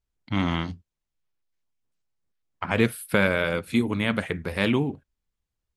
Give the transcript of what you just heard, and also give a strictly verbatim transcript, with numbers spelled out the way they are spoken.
مم. عارف، آه، في أغنية بحبها له.